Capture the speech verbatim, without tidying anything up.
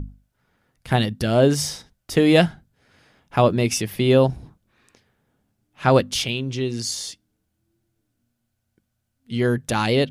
kind of does to you, how it makes you feel, how it changes your diet